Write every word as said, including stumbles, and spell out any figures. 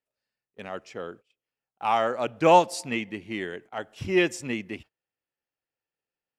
in our church. Our adults need to hear it. Our kids need to hear it.